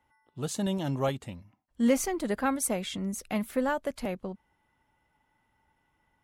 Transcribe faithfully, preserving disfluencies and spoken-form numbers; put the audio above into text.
Listening and writing. Listen to the conversations and fill out the table.